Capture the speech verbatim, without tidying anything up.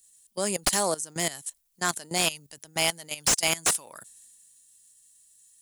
William Tell is a myth, not the name, but the man the name stands for.